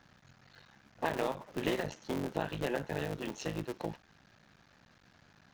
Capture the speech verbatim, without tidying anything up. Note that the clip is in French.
Alors, l'élastine varie à l'intérieur d'une série de composants.